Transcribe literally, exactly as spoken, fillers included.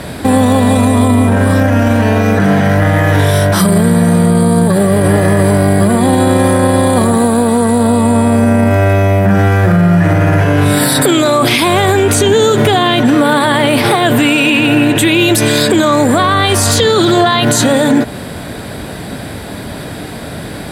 No eyes to lighten